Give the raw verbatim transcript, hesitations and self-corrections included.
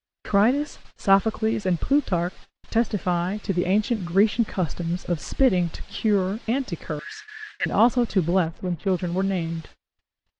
Critias, Sophocles, and Plutarch testify to the ancient Grecian customs of spitting to cure and to curse, and also to bless when children were named.